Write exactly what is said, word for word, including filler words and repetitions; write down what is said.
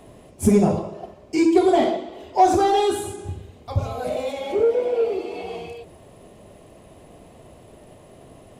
次のいっきょくめおしまいです。